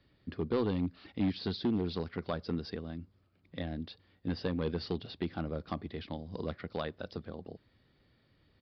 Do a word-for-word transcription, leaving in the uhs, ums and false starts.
into a building, and you just assume there's electric lights in the ceiling. And in the same way, this will just be kind of a computational electric light that's available.